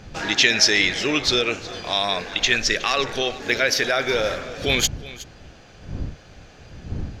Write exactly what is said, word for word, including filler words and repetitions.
licenței Sulzer, a licenței ALCO, de care se leagă